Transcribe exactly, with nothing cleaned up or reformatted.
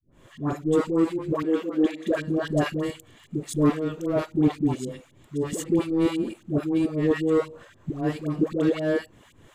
आप जो कोई भी फोल्डर को डिलीट करना चाहते हैं इस फोल्डर पर आप क्लिक कीजिए। जैसे कि मैं अभी मेरे जो माई कंप्यूटर है